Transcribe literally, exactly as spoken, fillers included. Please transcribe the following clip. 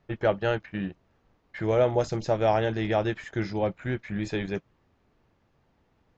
hyper bien. Et puis, puis voilà, moi ça me servait à rien de les garder puisque je jouerais plus. Et puis lui, ça lui faisait